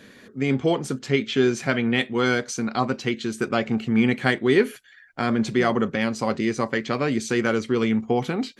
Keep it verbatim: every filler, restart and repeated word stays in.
The importance of teachers having networks and other teachers that they can communicate with um, and to be able to bounce ideas off each other. You see that as really important.